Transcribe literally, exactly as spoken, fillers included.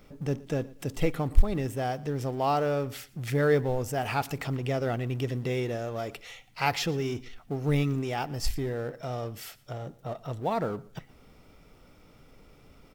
The, the, the take-home point is that there's a lot of variables that have to come together on any given day to like actually wring the atmosphere of uh, of water.